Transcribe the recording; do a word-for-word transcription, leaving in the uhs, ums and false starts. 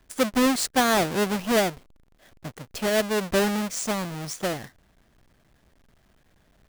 the blue sky overhead, but the terrible burning sun was there.